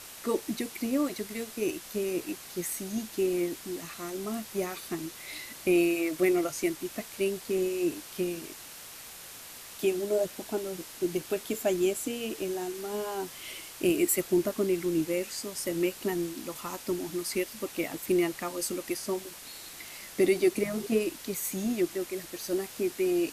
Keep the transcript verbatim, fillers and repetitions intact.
Co yo creo yo creo que que que sí, que las almas viajan. Eh, bueno, los cientistas creen que que que uno después cuando después que fallece, el alma, eh, se junta con el universo, se mezclan los átomos, ¿no es cierto? Porque al fin y al cabo eso es lo que somos. Pero yo creo que que sí, yo creo que las personas que te